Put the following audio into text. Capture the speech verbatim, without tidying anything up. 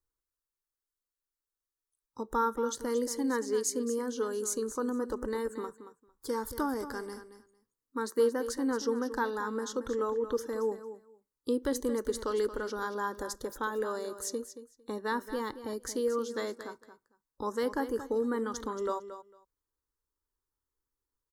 Ο Παύλος θέλησε να ζήσει μία ζωή σύμφωνα με το Πνεύμα και αυτό έκανε. Μας δίδαξε να ζούμε καλά μέσω του Λόγου του Θεού. Είπε στην επιστολή προς Γαλάτας κεφάλαιο έξι, εδάφια έξι έως δέκα. Ο δε κατηχούμενος τον λόγο